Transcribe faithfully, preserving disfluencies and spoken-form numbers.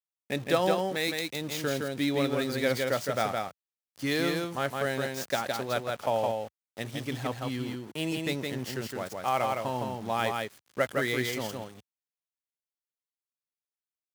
And don't, and don't make, make insurance, insurance be one of the things you got to stress, stress about. about. Give, Give my friend, friend Scott, Scott Gillette a call, and he, and can, he can help you anything, anything insurance-wise, auto, home, life, recreational.